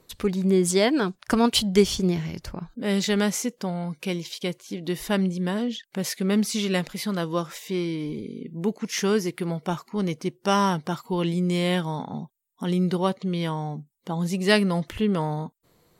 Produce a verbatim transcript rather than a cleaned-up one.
polynésienne. Comment tu te définirais, toi ? Ben, j'aime assez ton qualificatif de femme d'image, parce que même si j'ai l'impression d'avoir fait beaucoup de choses et que mon parcours n'était pas un parcours linéaire en, en, en ligne droite, mais en, pas en zigzag non plus, mais en,